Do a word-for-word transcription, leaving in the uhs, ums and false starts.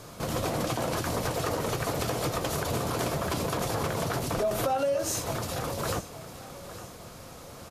Yo, fellas.